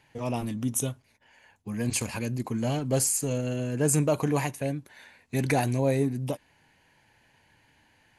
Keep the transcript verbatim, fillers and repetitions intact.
ولا عن البيتزا والرانش والحاجات دي كلها. بس آه، لازم بقى كل واحد فاهم يرجع ان هو يبدأ